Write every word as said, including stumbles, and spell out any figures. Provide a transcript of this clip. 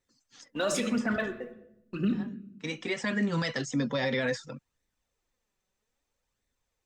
No, sí, justamente. Ujú. Quería, quería saber de New Metal, si me puede agregar eso también.